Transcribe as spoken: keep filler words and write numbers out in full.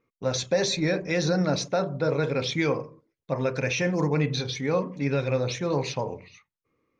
L'espècie és en estat de regressió per la creixent urbanització i degradació dels sòls.